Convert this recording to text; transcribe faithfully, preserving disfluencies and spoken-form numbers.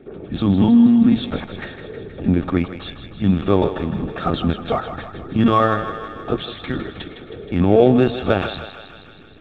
is a lonely speck in the great enveloping cosmic dark, in our obscurity, in all this vast